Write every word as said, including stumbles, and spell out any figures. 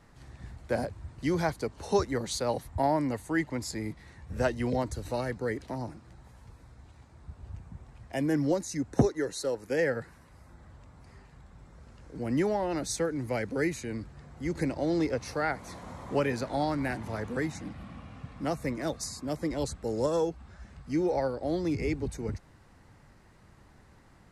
that you have to put yourself on the frequency that you want to vibrate on. And then once you put yourself there, when you are on a certain vibration, you can only attract what is on that vibration. Nothing else, nothing else below. You are only able to attract